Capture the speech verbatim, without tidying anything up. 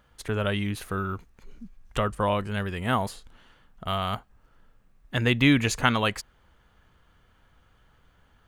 that I use for dart frogs and everything else. Uh, and they do just kind of like